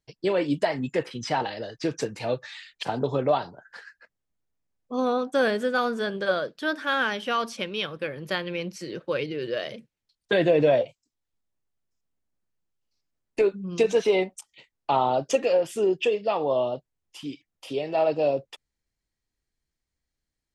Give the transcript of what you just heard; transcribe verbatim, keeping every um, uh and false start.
因为一旦一个停下来了，就整条船都会乱了。哦，对，这倒是真的，就是他还需要前面有个人在那边指挥，对不对？对对对，就就这些啊、嗯呃，这个是最让我体体验到那个